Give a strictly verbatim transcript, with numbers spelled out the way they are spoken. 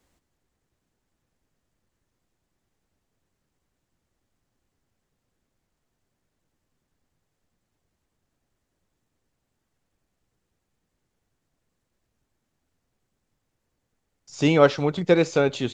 Sim, eu acho muito interessante isso.